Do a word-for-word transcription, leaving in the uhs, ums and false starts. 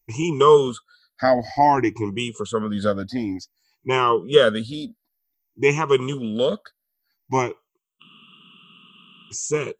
He knows how hard it can be for some of these other teams. Now, yeah, the Heat, they have a new look, but set